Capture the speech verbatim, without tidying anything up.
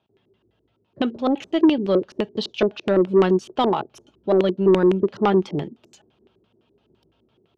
Complexity looks at the structure of one's thoughts while ignoring the contents.